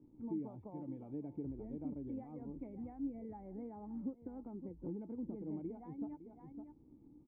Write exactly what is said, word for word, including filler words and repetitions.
Sí, quiero mi heladera, quiero mi heladera, relleno. Yo quería mi heladera, vamos, todo completo. Oye, una pregunta, pero María, esta, esta,